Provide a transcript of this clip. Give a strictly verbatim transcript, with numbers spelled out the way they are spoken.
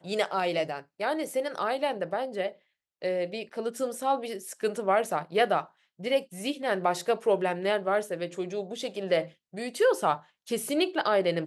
Yine aileden. Yani senin ailende bence, eee, bir kalıtımsal bir sıkıntı varsa ya da direkt zihnen başka problemler varsa ve çocuğu bu şekilde büyütüyorsa kesinlikle ailenin